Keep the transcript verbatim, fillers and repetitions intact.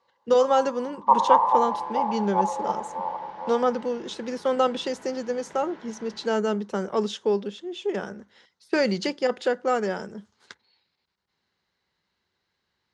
Normalde bunun bıçak falan tutmayı bilmemesi lazım. Normalde bu, işte, birisi ondan bir şey isteyince demesi lazım ki hizmetçilerden bir tane alışık olduğu şey şu yani: Söyleyecek, yapacaklar yani.